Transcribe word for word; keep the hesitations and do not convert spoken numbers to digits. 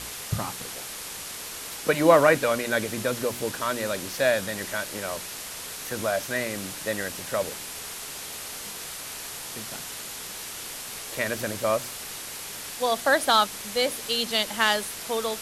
profitable. But you are right, though. I mean, like, if he does go full Kanye, like you said, then you're kind of, you know, it's his last name, then you're into trouble. Big time. Candace, any thoughts? Well, first off, this agent has total